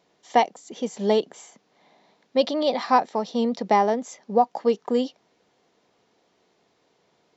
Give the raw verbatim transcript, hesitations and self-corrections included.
affects his legs, making it hard for him to balance walk quickly